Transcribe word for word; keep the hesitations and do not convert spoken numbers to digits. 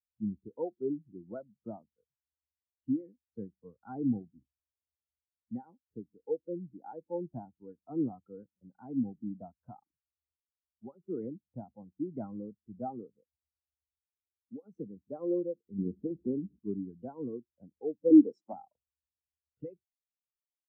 is to open your web browser. Here, search for iMobi. Now, click to open the iPhone Password Unlocker and i mobi dot com. Once you're in, tap on Free Download to download it. Once it is downloaded in your system, go to your downloads and open this file. Click